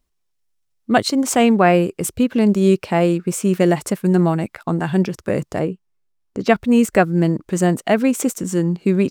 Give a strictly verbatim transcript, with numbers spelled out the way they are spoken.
Much in the same way as people in the U K receive a letter from the monarch on their hundredth birthday, the Japanese government presents every citizen who reaches